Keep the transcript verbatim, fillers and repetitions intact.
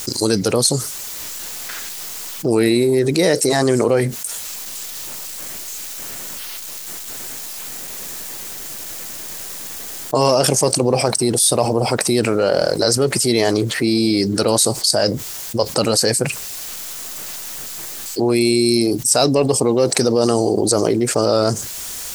مود الدراسة، ورجعت يعني من قريب. اه آخر فترة بروحها كتير الصراحة، بروحها كتير آه، لأسباب كتير يعني. في الدراسة ساعات بضطر أسافر، وساعات برضه خروجات كده بقى أنا وزمايلي، فبنروح